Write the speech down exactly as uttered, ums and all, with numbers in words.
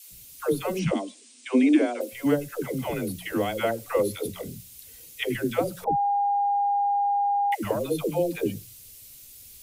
For some shops, you'll need to add a few extra components to your I VAC Pro system. If your dust regardless of voltage,